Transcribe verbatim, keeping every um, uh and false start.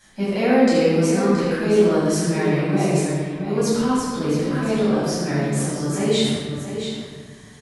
If Eridu was not the cradle of the Sumerian race, it was possibly the cradle of Sumerian civilization.